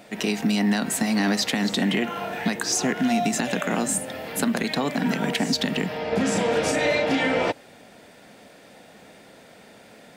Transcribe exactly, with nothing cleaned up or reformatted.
Gave me a note saying I was transgendered. Like, certainly these other girls, somebody told them they were transgendered.